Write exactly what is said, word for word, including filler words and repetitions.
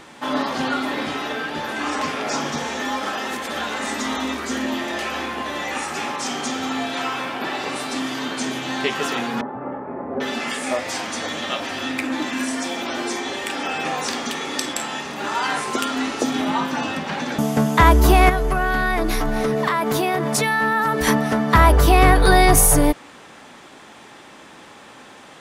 Take a seat. I can't run, I can't jump, I can't listen.